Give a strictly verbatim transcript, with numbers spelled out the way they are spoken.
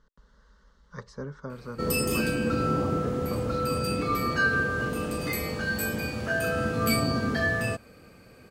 اکثر فرزندان